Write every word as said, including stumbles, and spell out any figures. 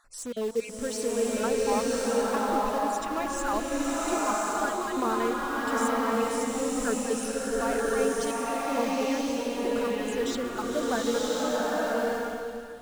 Slowly pursuing my walk, I proposed to myself to occupy my mind to some use purpose by arranging beforehand the composition of the letter